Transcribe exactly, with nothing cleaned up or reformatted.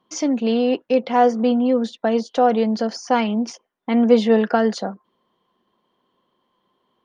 Recently, it has been used by historians of science and visual culture.